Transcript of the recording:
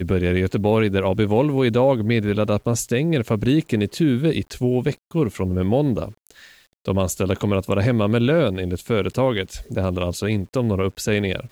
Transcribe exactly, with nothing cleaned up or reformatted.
Vi börjar i Göteborg där A B Volvo idag meddelade att man stänger fabriken i Tuve i två veckor från och med måndag. De anställda kommer att vara hemma med lön enligt företaget. Det handlar alltså inte om några uppsägningar.